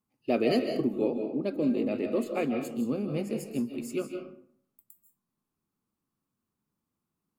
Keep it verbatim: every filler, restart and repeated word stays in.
La Vedet purgó una condena de dos años y nueve meses en prisión.